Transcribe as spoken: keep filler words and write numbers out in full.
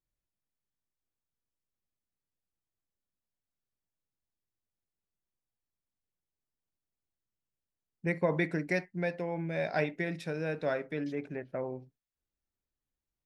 देखो अभी क्रिकेट में तो मैं आईपीएल चल रहा है तो आईपीएल देख लेता हूँ।